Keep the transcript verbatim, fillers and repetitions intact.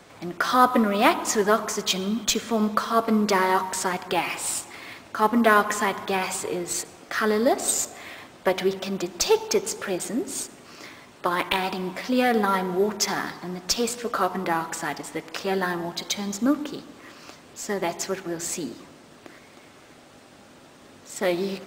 And carbon reacts with oxygen to form carbon dioxide gas. Carbon dioxide gas is colorless, but we can detect its presence by adding clear lime water. And the test for carbon dioxide is that clear lime water turns milky. So that's what we'll see. So you